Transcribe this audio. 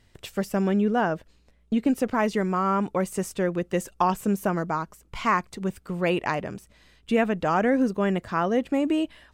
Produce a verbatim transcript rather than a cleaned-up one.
for someone you love. You can surprise your mom or sister with this awesome summer box packed with great items. Do you have a daughter who's going to college maybe?